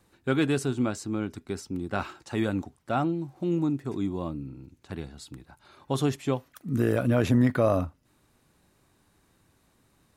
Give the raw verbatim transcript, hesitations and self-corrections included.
여기에 대해서 좀 말씀을 듣겠습니다. 자유한국당 홍문표 의원 자리하셨습니다. 어서 오십시오. 네, 안녕하십니까.